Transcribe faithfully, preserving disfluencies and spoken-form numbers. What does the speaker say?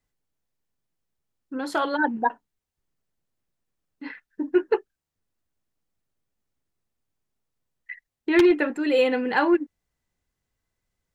ما شاء الله هتضحك. يا ابني انت بتقول ايه؟ انا من اول